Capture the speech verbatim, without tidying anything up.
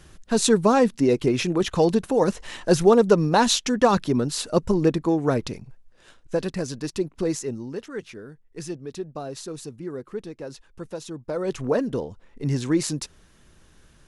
has survived the occasion which called it forth as one of the master documents of political writing. That it has a distinct place in literature is admitted by so severe a critic as Professor Barrett Wendell in his recent